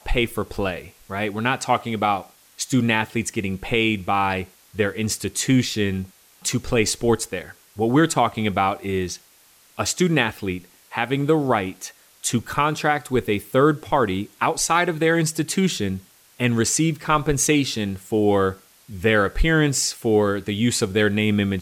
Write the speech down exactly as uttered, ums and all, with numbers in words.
pay for play, right? We're not talking about student athletes getting paid by their institution to play sports there. What we're talking about is a student athlete having the right to contract with a third party outside of their institution and receive compensation for their appearance, for the use of their name, image,